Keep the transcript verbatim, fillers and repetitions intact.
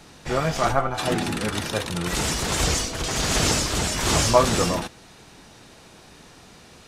To be honest, I haven't hated every second of this. I've moaned a lot.